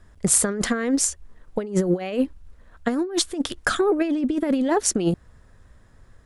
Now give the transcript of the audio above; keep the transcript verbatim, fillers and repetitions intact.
And sometimes, when he's away, I almost think it can't really be that he loves me.